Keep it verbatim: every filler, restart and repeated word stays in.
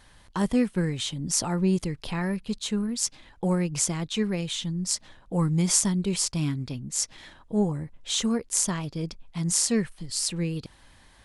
Other versions are either caricatures or exaggerations or misunderstandings or short-sighted and surface reading.